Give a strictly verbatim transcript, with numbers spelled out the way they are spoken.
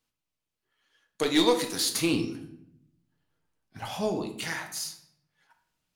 But you look at this team, and holy cats.